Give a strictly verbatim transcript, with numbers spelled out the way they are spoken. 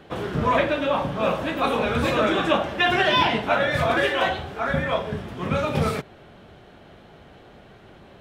돌아. 일단 내봐. 일단 너. 일단 죽었죠. 야 들어가. 아래 위로 아래 위로 아래 위로. 돌면서 보면.